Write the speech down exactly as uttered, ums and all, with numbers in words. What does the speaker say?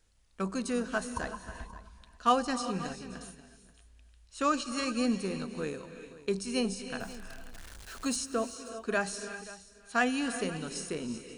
ろくじゅうはっさい、顔写真があります。消費税減税の声を越前市から、福祉と暮らし最優先の姿勢に